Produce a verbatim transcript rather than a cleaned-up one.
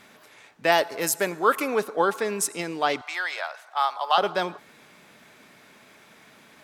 that has been working with orphans in Liberia. Um, a lot of them